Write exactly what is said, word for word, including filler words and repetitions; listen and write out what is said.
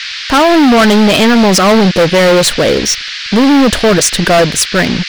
Following morning, the animals all went their various ways, leaving the tortoise to guard the spring.